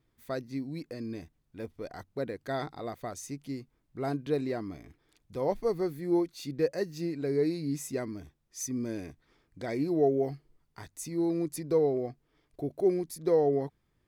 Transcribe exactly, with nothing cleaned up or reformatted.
fadzi wuiene le ƒe akpe ɖeka alafa asieke blaadrelia me. Dɔwɔƒe veviwo tsi ɖe edzi le ɣeyiɣi sia me si me gaɣiwɔwɔ, atiwo ŋuti dɔwɔwɔ, koko ŋuti dɔwɔwɔ